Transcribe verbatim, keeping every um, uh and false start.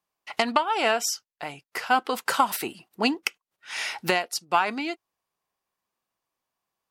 and buy us a cup of coffee, wink. That's buy me a